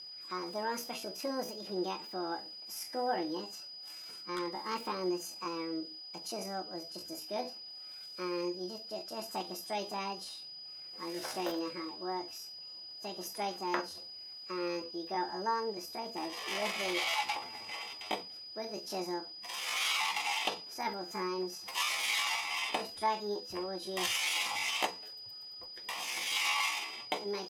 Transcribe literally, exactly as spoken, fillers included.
Uh, there are special tools that you can get for scoring it, uh, but I found that um, a chisel was just as good. And you just, just take a straight edge. I'll just show you now how it works. Take a straight edge and you go along the straight edge with the, with the chisel several times, just dragging it towards you and making